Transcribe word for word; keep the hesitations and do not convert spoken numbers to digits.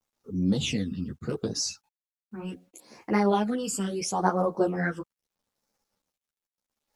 mission and your purpose. Right. And I love when you saw, you saw that little glimmer of